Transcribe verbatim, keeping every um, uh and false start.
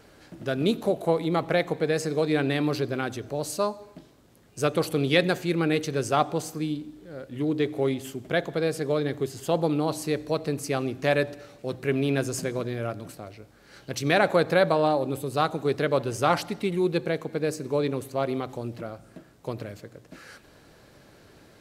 da niko ko ima preko pedeset godina ne može da nađe posao, zato što nijedna firma neće da zaposli ljude koji su preko pedeset godina, koji sa sobom nose potencijalni teret otpremnina za sve godine radnog staža. Znači, mera koja je trebala, odnosno zakon koji je trebao da zaštiti ljude preko pedeset godina, u stvari ima kontra, kontraefekat.